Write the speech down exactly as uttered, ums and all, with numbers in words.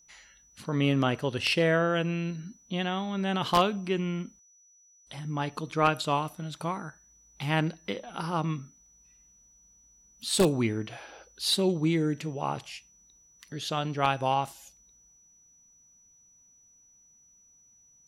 for me and Michael to share, and, you know, and then a hug, and and Michael drives off in his car. And it, um, so weird. So weird to watch your son drive off